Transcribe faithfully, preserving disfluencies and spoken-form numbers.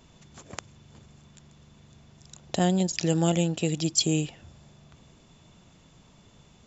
танец для маленьких детей